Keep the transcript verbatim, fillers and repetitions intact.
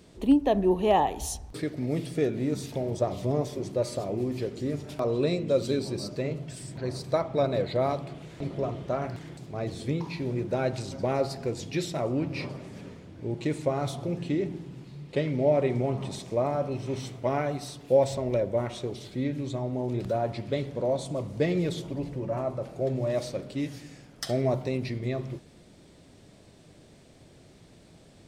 trinta mil reais. Fico muito feliz com os avanços da saúde aqui. Além das existentes, já está planejado implantar mais vinte unidades básicas de saúde, o que faz com que quem mora em Montes Claros, os pais possam levar seus filhos a uma unidade bem próxima, bem estruturada como essa aqui, com um atendimento